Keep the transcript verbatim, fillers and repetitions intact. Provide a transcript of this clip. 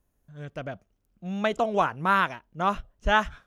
เออแต่แบบไม่ต้องหวานมากอ่ะเนาะใช่